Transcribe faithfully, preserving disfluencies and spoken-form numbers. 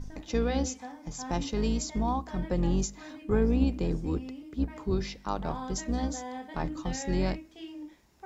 Manufacturers, especially small companies, worry they would be pushed out of business by costlier